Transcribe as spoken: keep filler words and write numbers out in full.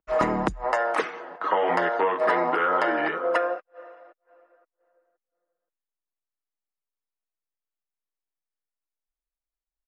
Call me fucking daddy.